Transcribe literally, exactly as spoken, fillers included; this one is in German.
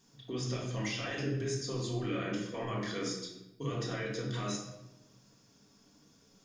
Gustav vom Scheitel bis zur Sohle ein frommer Christ, urteilte Pastor.